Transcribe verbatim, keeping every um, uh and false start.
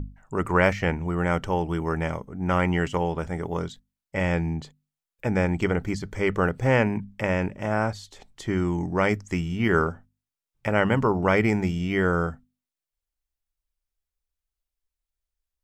regression. We were now told we were now nine years old, I think it was, and and then given a piece of paper and a pen and asked to write the year. And I remember writing the year